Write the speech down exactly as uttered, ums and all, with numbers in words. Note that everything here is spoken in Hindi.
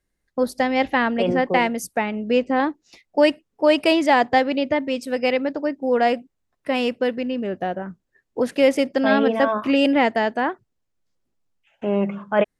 उस टाइम यार फैमिली के साथ बिल्कुल। टाइम स्पेंड भी था। कोई कोई कहीं जाता भी नहीं था बीच वगैरह में, तो कोई कूड़ा कहीं पर भी नहीं मिलता था। उसकी वजह से इतना वही ना। मतलब क्लीन रहता था। हम्म। और